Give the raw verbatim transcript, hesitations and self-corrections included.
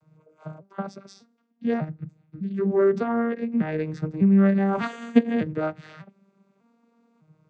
process. Yeah, your words are igniting something in me right now, and uh,